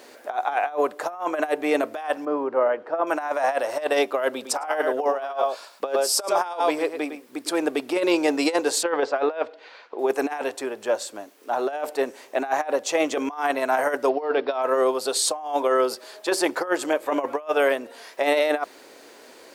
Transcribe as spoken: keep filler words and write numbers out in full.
I, I would come and I'd be in a bad mood, or I'd come and I had a headache, or I'd be, be tired or wore out. But, but somehow be, be, between the beginning and the end of service, I left with an attitude adjustment. I left and, and I had a change of mind, and I heard the word of God, or it was a song, or it was just encouragement from a brother. And, and, and I,